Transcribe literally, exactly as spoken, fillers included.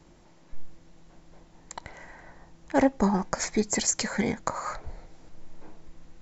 рыбалка в питерских реках